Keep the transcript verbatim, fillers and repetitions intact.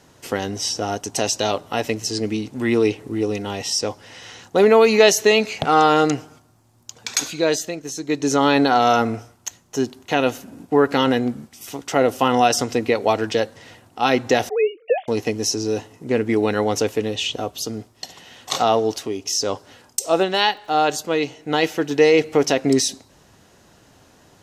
friends uh, to test out. I think this is going to be really, really nice. So let me know what you guys think. Um, if you guys think this is a good design um, to kind of work on and f try to finalize something, get water jet, I definitely think this is going to be a winner once I finish up some uh, little tweaks. So other than that, uh, just my knife for today, ProTech News